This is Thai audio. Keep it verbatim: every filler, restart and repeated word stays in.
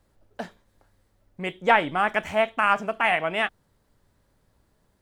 เม็ดใหญ่มากกระแทกตาฉันจะแตกแล้วเนี่ย